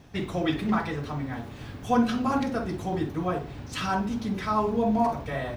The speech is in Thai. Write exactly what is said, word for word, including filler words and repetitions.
ติดโควิดขึ้นมาแกจะทำยังไงคนทั้งบ้านก็จะติดโควิดด้วยฉันที่กินข้าวร่วมหม้อกับแก